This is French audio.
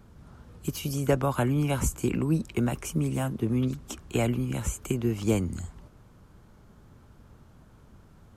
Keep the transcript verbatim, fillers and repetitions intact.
Étudie d'abord à l'université Louis et Maximilien de Munich et à l'université de Vienne.